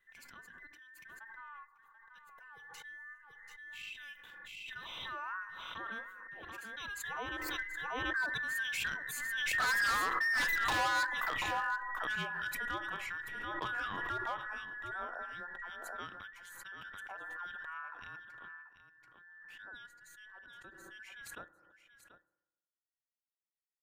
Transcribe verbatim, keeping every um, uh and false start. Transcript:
She's like, she's like.